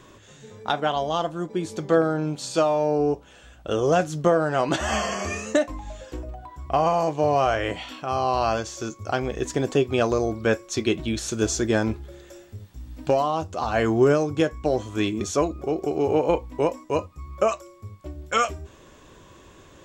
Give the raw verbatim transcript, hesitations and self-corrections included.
I've got a lot of rupees to burn, so let's burn them. Oh boy. Oh, this is. I'm. It's gonna take me a little bit to get used to this again, but I will get both of these. Oh, oh, oh, oh, oh, oh, oh, oh, oh.